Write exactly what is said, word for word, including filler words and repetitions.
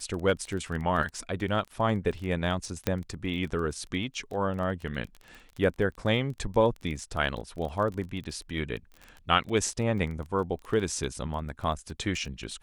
Mister Webster's remarks, I do not find that he announces them to be either a speech or an argument, yet their claim to both these titles will hardly be disputed, notwithstanding the verbal criticism on the Constitution just